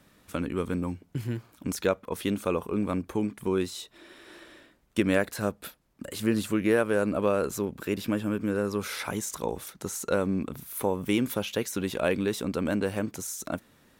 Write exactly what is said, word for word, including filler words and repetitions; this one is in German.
für eine Überwindung. Mhm. Und es gab auf jeden Fall auch irgendwann einen Punkt, wo ich gemerkt habe, ich will nicht vulgär werden, aber so rede ich manchmal mit mir da so scheiß drauf. Das, ähm, vor wem versteckst du dich eigentlich? Und am Ende hemmt es einfach